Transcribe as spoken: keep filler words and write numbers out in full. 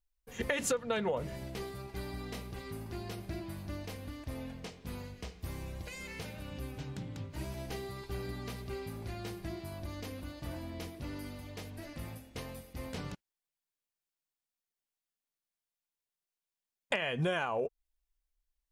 eight seven nine one. And now,